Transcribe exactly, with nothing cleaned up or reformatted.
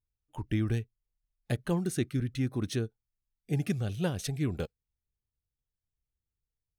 കുട്ടിയുടെ അക്കൗണ്ട് സെക്യൂരിറ്റിയെക്കുറിച്ച് എനിക്ക് നല്ല ആശങ്കയുണ്ട്.